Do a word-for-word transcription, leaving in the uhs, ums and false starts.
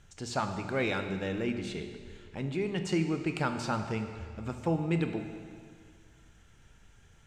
to some degree under their leadership, and unity would become something of a formidable